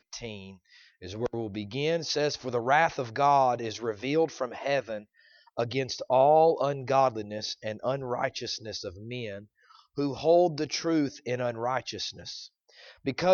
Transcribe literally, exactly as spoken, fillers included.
eighteen is where we'll begin. It says, "For the wrath of God is revealed from heaven against all ungodliness and unrighteousness of men who hold the truth in unrighteousness, because